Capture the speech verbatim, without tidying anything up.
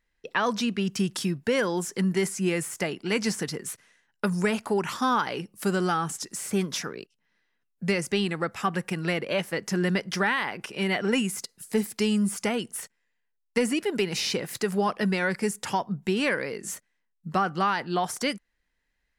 L G B T Q bills in this year's state legislatures, a record high for the last century. There's been a Republican-led effort to limit drag in at least fifteen states. There's even been a shift of what America's top beer is. Bud Light lost it.